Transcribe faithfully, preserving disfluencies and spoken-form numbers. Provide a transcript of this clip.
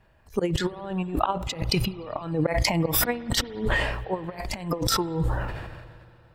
Select drawing a new object if you are on the rectangle frame tool or rectangle tool,